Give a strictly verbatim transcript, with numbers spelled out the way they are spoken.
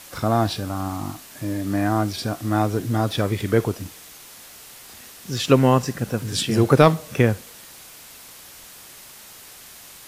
התחלה של מאז, מאז, מאז שאבי חיבק אותי. זה שלמה ארצי כתב את השיר. זה הוא כתב? כן.